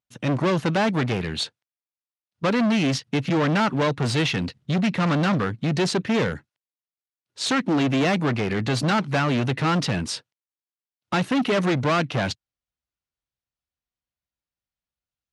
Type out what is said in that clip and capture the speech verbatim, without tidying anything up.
and growth of aggregators. But in these, if you are not well positioned, you become a number, you disappear. Certainly the aggregator does not value the contents. I think every broadcast